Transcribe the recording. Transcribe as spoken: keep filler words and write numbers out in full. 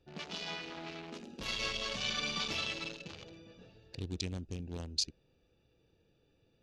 Karibu tena mpendwa msi